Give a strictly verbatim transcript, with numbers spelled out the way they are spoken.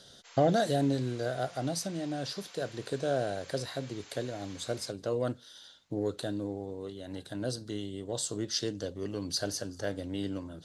اه لا يعني ال- انا اصلا يعني انا شفت قبل كده كذا حد بيتكلم عن المسلسل دون، وكانوا يعني كان ناس بيوصوا بيه بشدة، بيقولوا المسلسل ده جميل وما